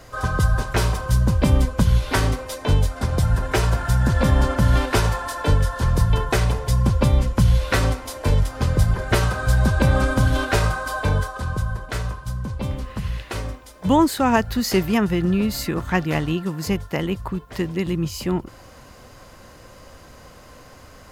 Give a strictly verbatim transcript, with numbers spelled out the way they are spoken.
Bonsoir à tous et bienvenue sur Radio Aligre. Vous êtes à l'écoute de l'émission